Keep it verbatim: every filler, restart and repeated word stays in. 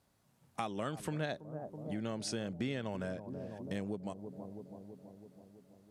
I learned from that, you know what I'm saying, being on that, and with my